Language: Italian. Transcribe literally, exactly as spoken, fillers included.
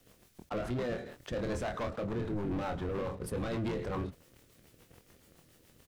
alla fine, cioè, te ne sei accorta pure tu, immagino, no? Se vai in Vietnam